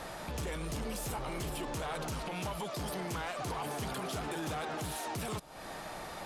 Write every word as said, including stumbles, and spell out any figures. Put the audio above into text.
Then give me something if you're bad. My mother calls me mad, but I think I'm Jack the Lad. Tell her